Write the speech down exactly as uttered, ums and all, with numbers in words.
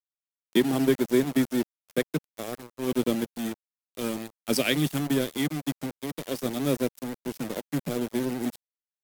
Eben haben wir gesehen, wie sie weggetragen wurde, damit die, ähm, also eigentlich haben wir ja eben die konkrete Auseinandersetzung zwischen der Occupy-Bewegung und